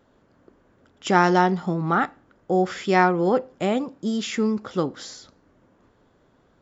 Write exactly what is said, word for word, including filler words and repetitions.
Jalan Hormat Ophir Road and Yishun Close